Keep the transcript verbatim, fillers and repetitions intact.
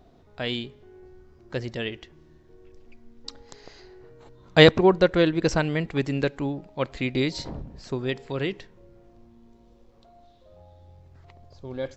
I consider it. I upload the twelve week assignment within the two or three days, so wait for it. So let's